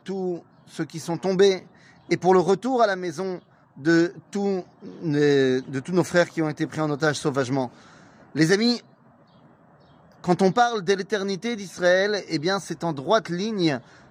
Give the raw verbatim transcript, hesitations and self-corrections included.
tous ceux qui sont tombés et pour le retour à la maison de tous, de tous nos frères qui ont été pris en otage sauvagement. Les amis, quand on parle de l'éternité d'Israël, eh bien c'est en droite ligne